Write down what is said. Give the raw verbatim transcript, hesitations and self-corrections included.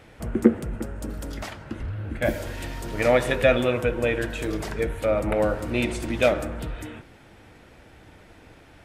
Okay, we can always hit that a little bit later too if uh, more needs to be done.